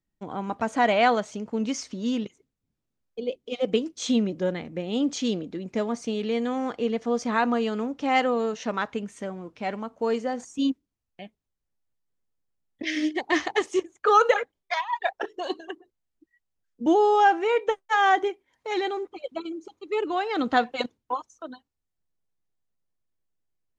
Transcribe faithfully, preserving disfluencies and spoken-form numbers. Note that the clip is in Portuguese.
uma passarela, assim, com desfiles. Ele, ele é bem tímido, né? Bem tímido. Então, assim, ele não. Ele falou assim: ah, mãe, eu não quero chamar atenção, eu quero uma coisa assim. Né? Se esconde. Boa, verdade. Ele não tem, daí não precisa ter vergonha, não tá vendo poço, né?